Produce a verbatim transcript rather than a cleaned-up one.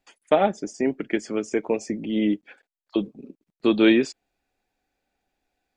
Fácil, sim, porque se você conseguir tu- tudo isso,